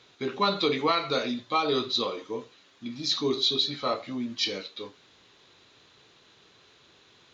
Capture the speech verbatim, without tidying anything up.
Per quanto riguarda il Paleozoico, il discorso si fa più incerto.